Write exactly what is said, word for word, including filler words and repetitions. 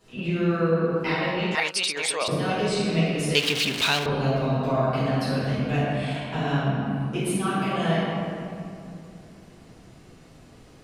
you're adding nutrients to your soil. So I guess you can make a mistake if you pile it up on bark and that sort of thing, but um, it's not going to